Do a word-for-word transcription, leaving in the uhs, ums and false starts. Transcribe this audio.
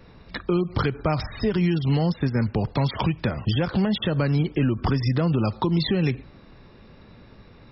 eux préparent sérieusement ces importants scrutins. Jacquemain Chabani est le président de la commission électorale